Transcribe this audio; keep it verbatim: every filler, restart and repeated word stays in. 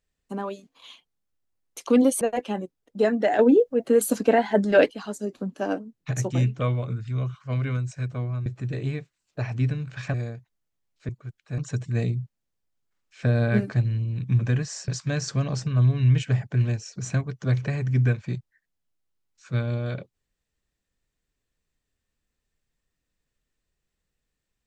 ثانوي تكون لسه كانت جامدة قوي وانت لسه فاكرها لحد دلوقتي حصلت وانت اكيد صغير. طبعا، ده في موقف عمري ما انساه طبعا. ابتدائي تحديدا في خ... في كنت خمسة ابتدائي. مم. فكان مدرس ماس ماس، وانا اصلا عموما مش بحب الماس، بس انا كنت بجتهد جدا فيه. ف